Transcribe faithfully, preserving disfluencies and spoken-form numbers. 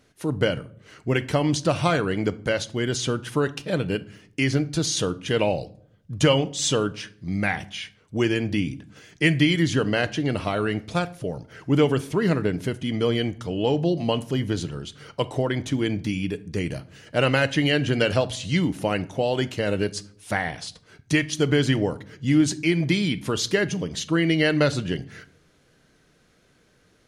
for better. When it comes to hiring, the best way to search for a candidate isn't to search at all. Don't search, match with Indeed. Indeed is your matching and hiring platform with over three hundred fifty million global monthly visitors, according to Indeed data, and a matching engine that helps you find quality candidates fast. Ditch the busy work. Use Indeed for scheduling, screening, and messaging.